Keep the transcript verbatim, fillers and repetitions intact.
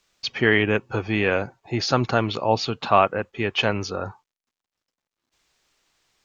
During his period at Pavia, he sometimes also taught at Piacenza.